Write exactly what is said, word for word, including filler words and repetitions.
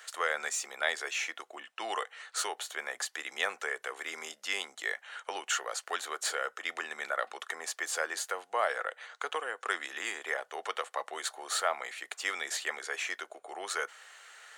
на семена и защиту культуры. Собственные эксперименты – это время и деньги. Лучше воспользоваться прибыльными наработками специалистов Байера, которые провели ряд опытов по поиску самой эффективной схемы защиты кукурузы.